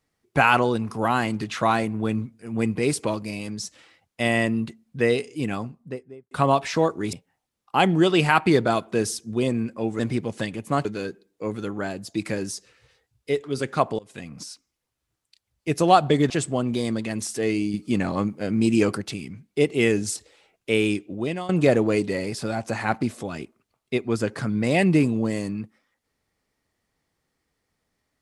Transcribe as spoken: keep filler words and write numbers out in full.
battle and grind to try and win and win baseball games. And they, you know, they, they've come up short recently. I'm really happy about this win over than people think. It's not the over the Reds because it was a couple of things. It's a lot bigger than just one game against a, you know, a, a mediocre team. It is a win on getaway day. So that's a happy flight. It was a commanding win